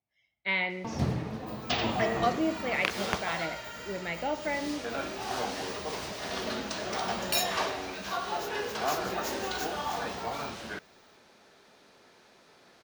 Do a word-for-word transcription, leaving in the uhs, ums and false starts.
And, like, obviously, I talk about it with my girlfriends.